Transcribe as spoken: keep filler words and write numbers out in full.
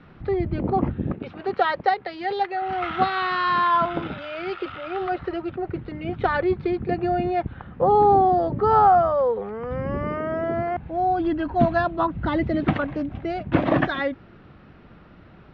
तो ये देखो इसमें तो चार चार टायर लगे हुए हैं। वाह ये कितनी मस्त, देखो इसमें कितनी सारी चीज लगी हुई है। ओ गो ओ ये देखो हो गया बॉक्स खाली। चले तो कर देते साइड